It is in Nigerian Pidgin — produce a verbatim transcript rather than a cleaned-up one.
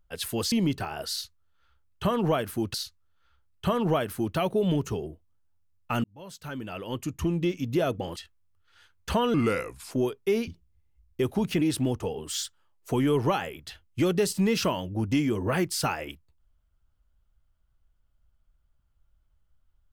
for C meters, turn right for turn right for Tako Motor and bus terminal onto Tunde Idiagbont. Turn left for A Ekukiris Motors for your ride. Your destination will be your right side.